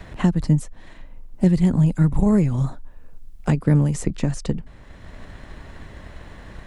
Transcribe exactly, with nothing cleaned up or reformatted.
Inhabitants evidently arboreal, I grimly suggested.